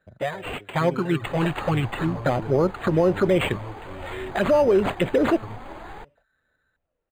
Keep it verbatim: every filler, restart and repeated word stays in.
Calgary twenty twenty-two dot org for more information. As always, if there's a